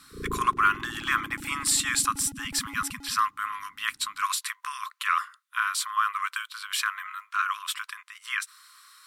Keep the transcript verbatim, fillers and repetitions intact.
Vi kollade på det här nyligen, men det finns ju statistik som är ganska intressant med hur många objekt som dras tillbaka, eh, som har ändå varit ute till försäljning, men där avslut inte ges.